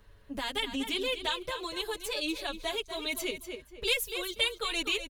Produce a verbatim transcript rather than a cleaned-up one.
দাদা, ডিজেলের দামটা মনে হচ্ছে এই সপ্তাহে কমেছে। প্লিজ ফুল ট্যাঙ্ক করে দিন।